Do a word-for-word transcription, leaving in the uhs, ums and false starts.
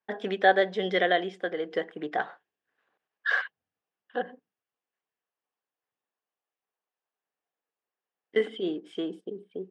Attività da aggiungere alla lista delle tue attività. Eh sì, sì, sì, sì.